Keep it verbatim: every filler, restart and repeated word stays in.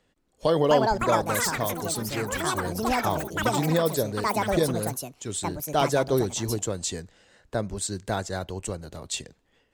欢迎回到我的频道 ，Nice Talk， 我是今天主持人。好，我们今天要讲的影片呢，就是大家都有机会赚钱，但不是大家都赚得到钱。